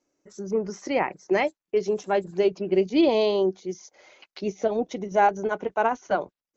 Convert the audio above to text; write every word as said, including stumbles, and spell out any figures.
industriais, né? Que a gente vai dizer de ingredientes que são utilizados na preparação.